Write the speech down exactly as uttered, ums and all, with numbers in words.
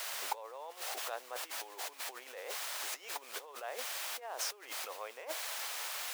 গৰম শুকান মাটিত বৰষুণ পৰিলে যি গোন্ধ ওলায় সেয়া আচৰিত নহয়নে?